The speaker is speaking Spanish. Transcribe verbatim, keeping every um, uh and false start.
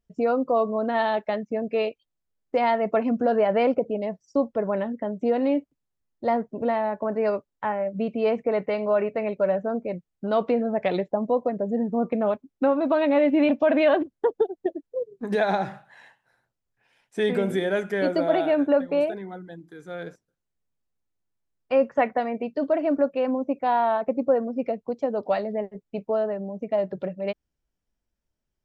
con una canción que sea de, por ejemplo, de Adele, que tiene súper buenas canciones. La, la, como te digo, a B T S que le tengo ahorita en el corazón, que no pienso sacarles tampoco, entonces es como que no, no me pongan a decidir, por Dios. Ya. Sí, Sí. consideras que, ¿Y o tú, por sea, ejemplo, te qué? gustan igualmente, ¿sabes? Exactamente. ¿Y tú, por ejemplo, qué música, qué tipo de música escuchas o cuál es el tipo de música de tu preferencia?